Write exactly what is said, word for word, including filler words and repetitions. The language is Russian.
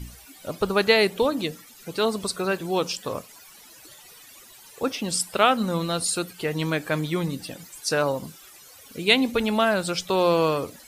подводя итоги, хотелось бы сказать вот что. Очень странный у нас все-таки аниме-комьюнити в целом. Я не понимаю, за что